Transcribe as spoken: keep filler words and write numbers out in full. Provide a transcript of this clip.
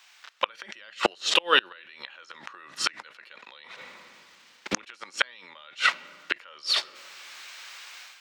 but I think the actual story writing has improved significantly, which isn't saying much, because